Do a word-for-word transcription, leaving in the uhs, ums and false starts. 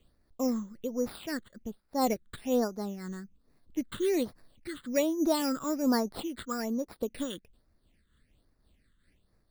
Oh, it was such a pathetic tale, Diana. The tears just rained down over my cheeks while I mixed the cake.